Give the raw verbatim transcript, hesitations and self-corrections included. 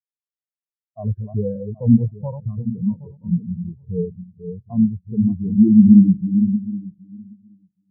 I'm just